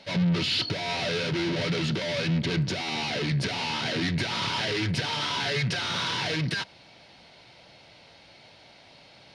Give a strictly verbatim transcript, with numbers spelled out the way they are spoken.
From the sky, everyone is going to die, die, die, die, die, die.